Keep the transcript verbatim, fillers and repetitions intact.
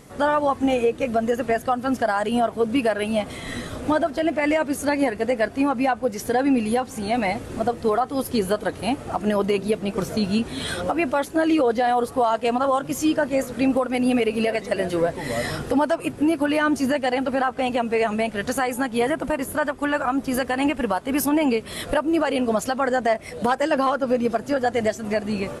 वो अपने एक एक बंदे से प्रेस कॉन्फ्रेंस करा रही हैं और खुद भी कर रही हैं। मतलब चलें, पहले आप इस तरह की हरकतें करती हूँ, अभी आपको जिस तरह भी मिली है, आप सीएम है, मतलब थोड़ा तो उसकी इज्जत रखें, अपने ओहदे की, अपनी कुर्सी की। अब ये पर्सनली हो जाए और उसको आके मतलब और किसी का केस सुप्रीम कोर्ट में नहीं है, मेरे के लिए अगर चैलेंज हुआ है तो मतलब इतनी खुलेआम चीजें करें तो फिर आप कहें कि हम पे हमें क्रिटिसाइज ना किया जाए, तो फिर इस तरह जब खुलेआम चीजें करेंगे फिर बातें भी सुनेंगे, फिर अपनी बारी इनको मसला पड़ जाता है, बातें लगाओ तो फिर ये पर्चे हो जाते हैं दहशतगर्दी के।